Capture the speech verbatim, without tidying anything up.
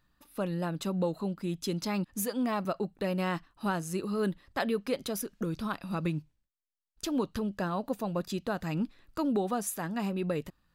phần làm cho bầu không khí chiến tranh giữa Nga và Ukraine hòa dịu hơn, tạo điều kiện cho sự đối thoại hòa bình. Trong một thông cáo của phòng báo chí Tòa Thánh công bố vào sáng ngày hai mươi bảy tháng